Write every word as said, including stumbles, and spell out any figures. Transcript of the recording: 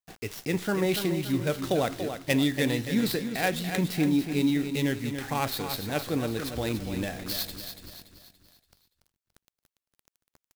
It's information you have collected, and you're going to use it as you continue in your interview process, and that's what I'm going to explain to you next.